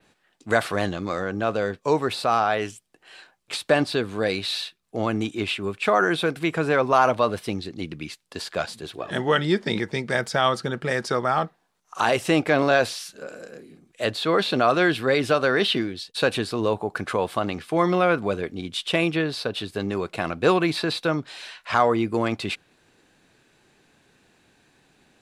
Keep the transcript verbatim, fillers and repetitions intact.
referendum or another oversized, expensive race on the issue of charters, or because there are a lot of other things that need to be discussed as well. And what do you think? You think that's how it's going to play itself out? I think unless uh, EdSource and others raise other issues, such as the local control funding formula, whether it needs changes, such as the new accountability system, how are you going to